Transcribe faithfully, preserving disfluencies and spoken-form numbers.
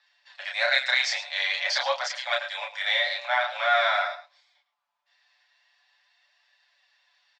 El día ray tracing, eh, ese juego específicamente tiene, un, tiene una, una